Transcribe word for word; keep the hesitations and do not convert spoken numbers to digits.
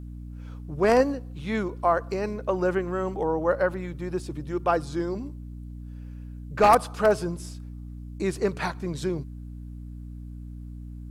When you are in a living room or wherever you do this, if you do it by Zoom, God's presence is impacting Zoom.